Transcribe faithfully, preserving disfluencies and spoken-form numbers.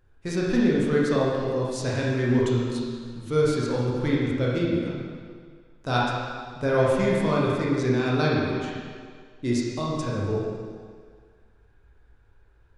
His opinion, for example, of Sir Henry Wotton's verses on the Queen of Bohemia, that there are few finer things in our language, is untenable